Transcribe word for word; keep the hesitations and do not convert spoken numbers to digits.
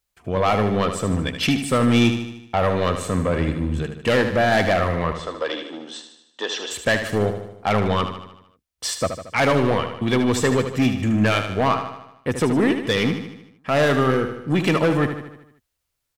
Well, I don't want someone that cheats on me. I don't want somebody who's a dirtbag. I don't want somebody who's disrespectful. I don't want stuff. I don't want. They will say what they do not want. It's a weird thing. However, we can over